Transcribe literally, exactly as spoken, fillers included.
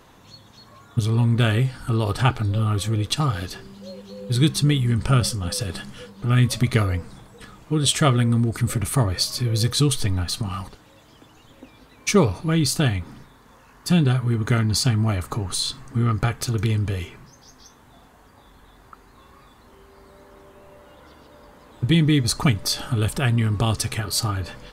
It was a long day, a lot had happened and I was really tired. It was good to meet you in person, I said, but I need to be going. All this travelling and walking through the forest, it was exhausting, I smiled. Sure, where are you staying? It turned out we were going the same way, of course. We went back to the B and B. The B and B was quaint. I left Anya and Bartek outside.